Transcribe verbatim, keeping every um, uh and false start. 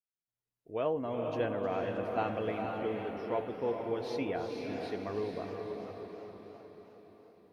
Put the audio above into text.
Well-known genera in the family include the tropical Quercia and Cimaruba.